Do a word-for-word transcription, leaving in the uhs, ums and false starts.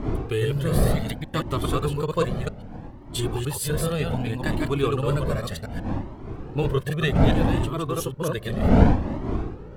ବେଲ୍ଟର ସିଟିଟା ଦର୍ଶକଙ୍କ ପରି ଯେ ଭବିଷ୍ୟତର ଏବଂ ଏକାକୀ ବୋଲି ଅନୁମାନ କରାଯାଏ। ମୁଁ ପୃଥିବୀରେ ଏକୁଟିଆ ରହିଯିବାର ସ୍ୱପ୍ନ ଦେଖିଲି।